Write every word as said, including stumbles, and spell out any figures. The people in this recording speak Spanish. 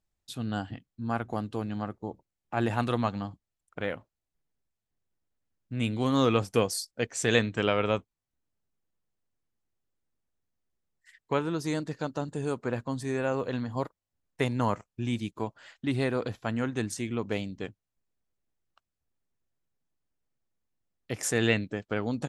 Personaje. Marco Antonio, Marco. Alejandro Magno, creo. Ninguno de los dos. Excelente, la verdad. ¿Cuál de los siguientes cantantes de ópera es considerado el mejor tenor lírico ligero español del siglo veinte? Excelente. Pregunta